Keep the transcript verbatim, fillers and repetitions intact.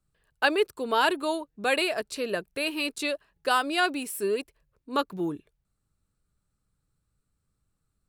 امیت کمار گوٚو بڑے اچھے لگتے ہیں چہِ کامیٲبی سۭتۍ مقبوٗل۔